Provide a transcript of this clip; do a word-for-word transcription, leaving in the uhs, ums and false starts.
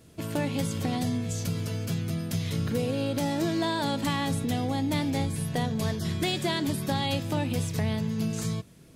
For his friends, greater love has no one than this, that one laid down his life for his friends.